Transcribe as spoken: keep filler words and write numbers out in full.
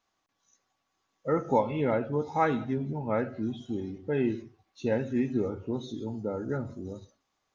而广义来说，它已经用来指水肺潜水者所使用的任何